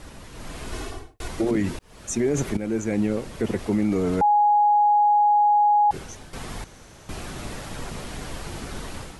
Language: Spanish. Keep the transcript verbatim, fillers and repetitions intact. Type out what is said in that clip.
Uy, si vienes a finales de año, te recomiendo de ver.